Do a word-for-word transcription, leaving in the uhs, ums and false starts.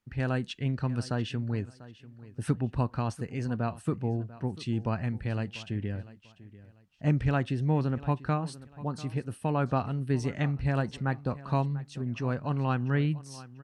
P L H in Conversation With, the football podcast that isn't about football, brought to you by M P L H Studio. M P L H is more than a podcast. Once you've hit the follow button, visit m p l h mag dot com to enjoy online reads,